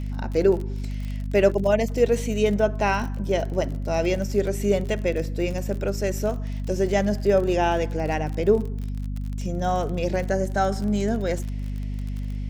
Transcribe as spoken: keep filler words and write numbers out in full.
a Perú. Pero como ahora estoy residiendo acá, ya, bueno, todavía no soy residente, pero estoy en ese proceso, entonces ya no estoy obligada a declarar a Perú, sino mis rentas de Estados Unidos voy a...